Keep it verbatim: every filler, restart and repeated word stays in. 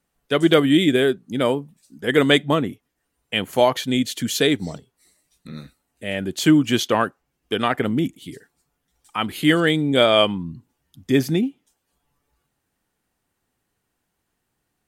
W W E, they're, you know, they're going to make money, and Fox needs to save money. Mm. And the two just aren't, they're not going to meet here. I'm hearing um, Disney